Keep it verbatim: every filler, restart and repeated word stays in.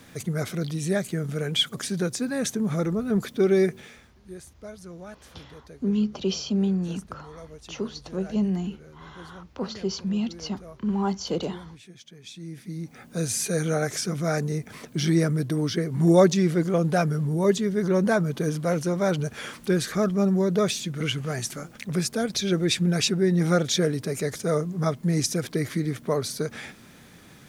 takim afrodyzjakiem wręcz. Oksytocyna jest tym hormonem, który jest bardzo łatwy do tego. Дмитрий Семенник. Чувство вины. После смерти матери. Się szczęśliwi, zrelaksowani, żyjemy dłużej, młodziej wyglądamy, młodziej wyglądamy, to jest bardzo ważne. To jest hormon młodości, proszę Państwa. Wystarczy, żebyśmy na siebie nie warczeli, tak jak to ma miejsce w tej chwili w Polsce.